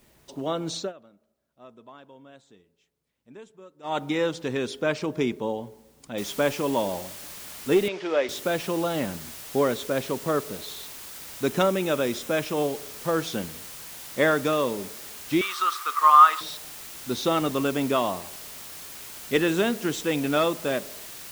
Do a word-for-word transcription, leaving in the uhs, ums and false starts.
One-seventh of the Bible message. In this book, God gives to His special people a special law, leading to a special land for a special purpose, the coming of a special person, ergo, Jesus the Christ, the Son of the living God. It is interesting to note that